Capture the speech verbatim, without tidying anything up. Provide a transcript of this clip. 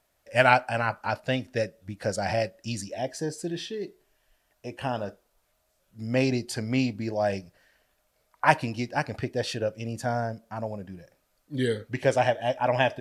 And I and I, I think that because I had easy access to the shit, it kind of made it to me be like, I can get I can pick that shit up anytime. I don't want to do that. Yeah. Because I have I don't have to